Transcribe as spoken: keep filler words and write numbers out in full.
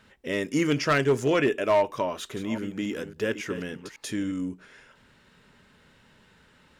And even trying to avoid it at all costs can even be a detriment to